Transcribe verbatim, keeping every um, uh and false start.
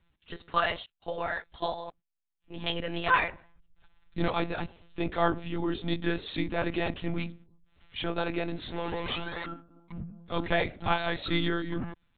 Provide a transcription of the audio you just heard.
just push, pour, pull, and you hang it in the yard. You know, I, I think our viewers need to see that again. Can we show that again in slow motion? Okay, I, I see you're, you're